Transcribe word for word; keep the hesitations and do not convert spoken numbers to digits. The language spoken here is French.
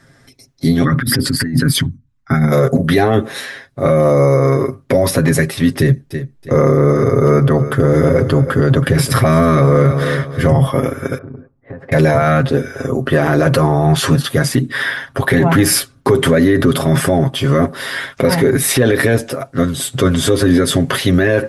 Il n'y aura plus cette socialisation. Euh, ou bien euh, pense à des activités. Euh, donc, euh, donc, euh, donc extra, euh, genre euh, escalade, euh, ou bien la danse, ou des trucs ainsi, pour qu'elle Ouais, puisse côtoyer d'autres enfants, tu vois. Parce ouais. que si elle reste dans une, dans une socialisation primaire,